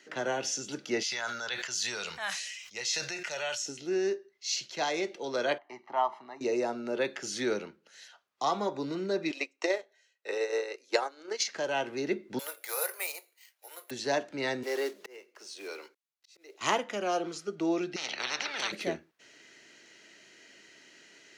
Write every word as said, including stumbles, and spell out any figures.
kararsızlık yaşayanlara kızıyorum. Yaşadığı kararsızlığı şikayet olarak etrafına yayanlara kızıyorum. Ama bununla birlikte e, yanlış karar verip bunu görmeyip bunu düzeltmeyenlere de kızıyorum. Şimdi her kararımız da doğru değil, öyle değil mi Öykü?